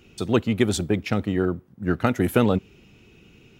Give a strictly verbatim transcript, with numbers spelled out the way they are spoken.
Said, look, you give us a big chunk of your, your country, Finland.